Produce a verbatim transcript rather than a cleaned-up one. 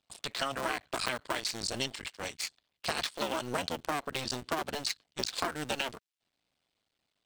to counteract the higher prices and interest rates. Cash flow on rental properties in Providence is harder than ever.